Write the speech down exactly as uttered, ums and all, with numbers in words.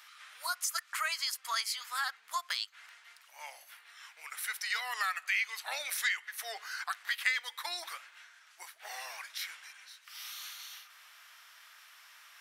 What's the craziest place you've had whoopee? Oh, on the fifty-yard line of the Eagles' home field before I became a Cougar. With all the cheerleaders.